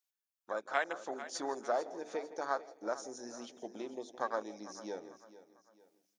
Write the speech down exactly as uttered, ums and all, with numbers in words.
Weil keine Funktion Seiteneffekte hat, lassen sie sich problemlos parallelisieren.